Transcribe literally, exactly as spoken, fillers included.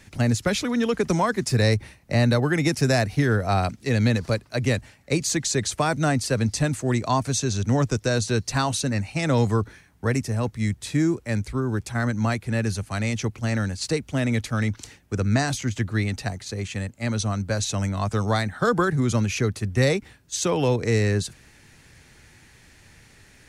And especially when you look at the market today, and uh, we're going to get to that here uh, in a minute. But again, eight six six, five nine seven, one zero four zero offices in North Bethesda, Towson, and Hanover, ready to help you to and through retirement. Mike Kinnett is a financial planner and estate planning attorney with a master's degree in taxation and Amazon best-selling author. Ryan Herbert, who is on the show today, solo is...